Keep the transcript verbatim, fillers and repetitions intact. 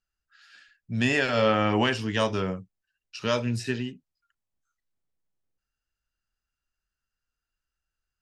Mais euh, ouais, je regarde, euh, je regarde une série.